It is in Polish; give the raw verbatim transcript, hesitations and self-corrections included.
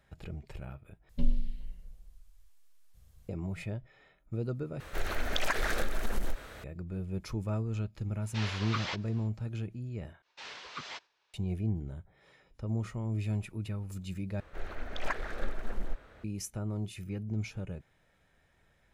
wiatrem trawy. Musie wydobywać, jakby wyczuwały, że tym razem żniwa obejmą także i je. Niewinne, to muszą wziąć udział w dźwiganiu i stanąć w jednym szeregu.